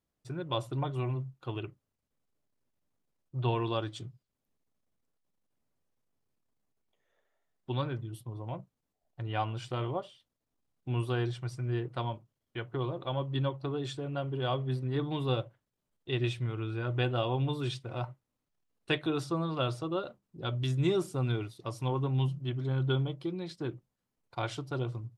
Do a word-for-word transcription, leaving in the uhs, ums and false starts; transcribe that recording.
Seni bastırmak zorunda kalırım. Doğrular için. Buna ne diyorsun o zaman? Hani yanlışlar var. Muza erişmesin diye tamam yapıyorlar ama bir noktada işlerinden biri abi biz niye muza erişmiyoruz ya? Bedava muz işte. Ha. Tekrar ıslanırlarsa da ya biz niye ıslanıyoruz? Aslında orada muz birbirlerine dönmek yerine işte karşı tarafın